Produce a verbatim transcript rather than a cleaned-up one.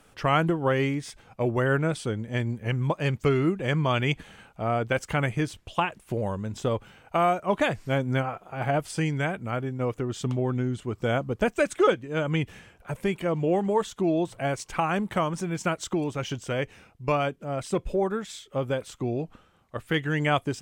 trying to raise awareness and and and, and food and money. Uh, that's kind of his platform. And so, uh, okay, now I have seen that, and I didn't know if there was some more news with that, but that's, that's good. I mean, I think uh, more and more schools, as time comes, and it's not schools, I should say, but uh, supporters of that school are figuring out this